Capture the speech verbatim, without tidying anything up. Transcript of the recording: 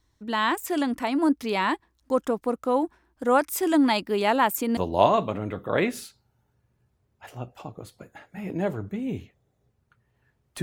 ब्ला सोलोंथाय मन्थ्रिया गथ'फोरखौ र'ट सोलोंनाय गैयालासेनो the law, but under grace. I love Paul goes, but may it never be.